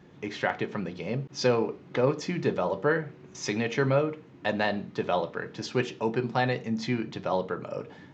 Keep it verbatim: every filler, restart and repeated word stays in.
extract it from the game. So go to developer, signature mode, and then developer to switch OpenPlanet into developer mode.